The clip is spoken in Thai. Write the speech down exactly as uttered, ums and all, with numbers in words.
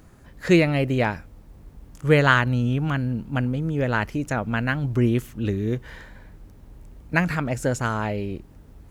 คือยังไงดีอะเวลานี้มันมันไม่มีเวลาที่จะมานั่งบรีฟหรือนั่งทำเอ็กซ์เซอร์ไซส์